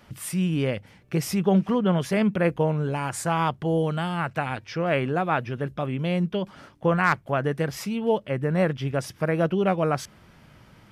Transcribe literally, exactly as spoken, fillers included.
pulizie che si concludono sempre con la saponata, cioè il lavaggio del pavimento con acqua, detersivo ed energica sfregatura con la